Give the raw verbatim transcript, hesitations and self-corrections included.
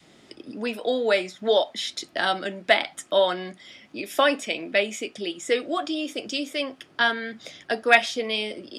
we've always watched um, and bet on fighting, basically. So what do you think? Do you think um, aggression is,